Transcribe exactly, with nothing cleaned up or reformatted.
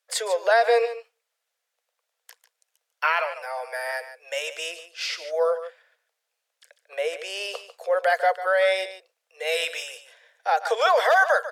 to eleven? I don't know, man. Maybe, sure. Maybe quarterback upgrade. Maybe. Uh, Khalil Herbert.